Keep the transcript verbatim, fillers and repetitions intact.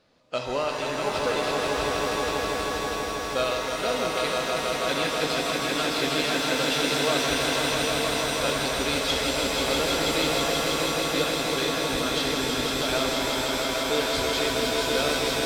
أهواء مختلفة، فلا يمكن أن يتفق الناس جميعا على شيء واحد. أنت تريد شيء ولا تريد، يحصل بينهما شيء من التعاون ويحصل شيء من الخلاف